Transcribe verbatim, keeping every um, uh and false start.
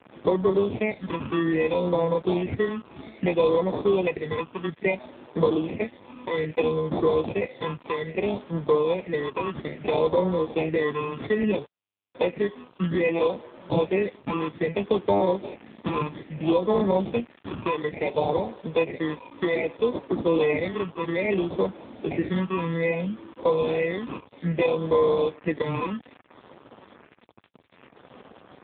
Todo dice, dividir en la noticia de que habíamos sido la primera institución Belice en pronunciarse en contra de la noticia, dado con moción de denuncia. Esto llegó a que Vicente Sotados nos dio a conocer que le sacaron de sus ciertos poderes territoriales y que se incluían poderes de los que tenían